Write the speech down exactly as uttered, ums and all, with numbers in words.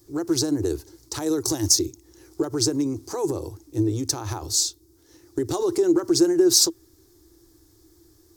Representative Tyler Clancy, representing Provo in the Utah House. Republican Representative